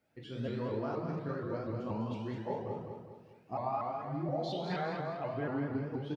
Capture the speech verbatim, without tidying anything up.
It's going to make your life and carry weapons on the street open. Uh, you also have a very difficult